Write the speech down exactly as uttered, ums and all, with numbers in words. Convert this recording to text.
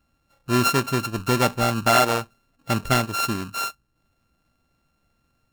Researchers will dig up one bottle and plant the seeds.